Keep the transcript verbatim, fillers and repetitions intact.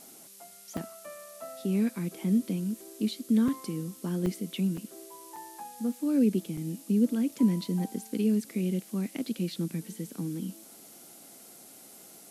So, here are ten things you should not do while lucid dreaming. Before we begin, we would like to mention that this video is created for educational purposes only.